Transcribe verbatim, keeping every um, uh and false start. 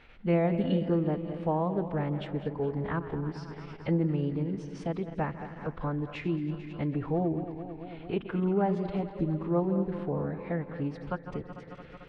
There the eagle let fall the branch with the golden apples, and the maidens set it back upon the tree, and behold, it grew as it had been growing before Heracles plucked it.